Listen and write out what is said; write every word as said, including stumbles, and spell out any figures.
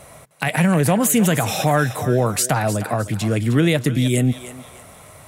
I, I don't know. It almost seems like a hardcore style like R P G. Like you really have to be in